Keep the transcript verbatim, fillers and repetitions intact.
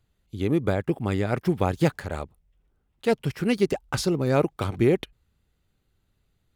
ییمِہ بیٹُک معیار چھ واریاہ خراب۔ کیا تۄہہ چھو نہٕ ییٚتہ اصل معیارک کانٛہہ بیٹ؟